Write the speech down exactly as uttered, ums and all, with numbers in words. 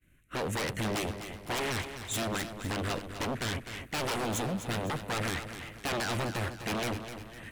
Hậu vệ Thăng Bình, Quái Hải, Duy Mạnh, Văn Hậu, Tống Tài, Cao Vũ Hùng Dũng, Hoàng Bắc, Quang Hải, Tam Đạo Văn Tạc, Tiến Long.